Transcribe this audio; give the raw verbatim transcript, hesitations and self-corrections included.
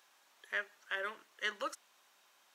I, I don't, it looks